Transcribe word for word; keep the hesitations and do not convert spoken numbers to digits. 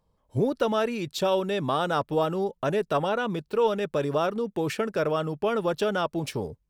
હું તમારી ઇચ્છાઓને માન આપવાનું અને તમારા મિત્રો અને પરિવારનું પોષણ કરવાનું પણ વચન આપું છું.